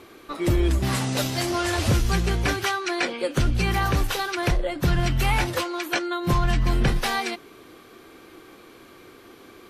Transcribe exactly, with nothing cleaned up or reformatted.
Yo tengo la culpa que tú llames, que tú quieras buscarme. Recuerda que uno se enamora con detalle.